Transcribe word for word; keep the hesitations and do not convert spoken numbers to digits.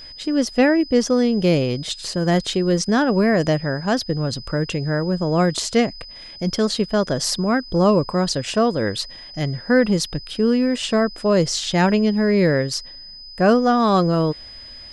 She was very busily engaged, so that she was not aware that her husband was approaching her with a large stick, until she felt a smart blow across her shoulders and heard his peculiar sharp voice shouting in her ears, "Go long, old..."